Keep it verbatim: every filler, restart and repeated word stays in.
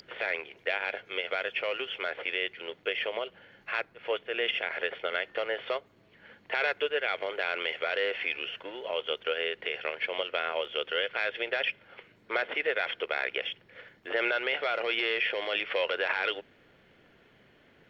سنگین در محور چالوس مسیر جنوب به شمال حد فاصله شهرستانک تا نسا، تردد روان در محور فیروزکوه، آزادراه تهران شمال و آزادراه قزوین دشت، مسیر رفت و برگشت. ضمناً محورهای شمالی فاقد هر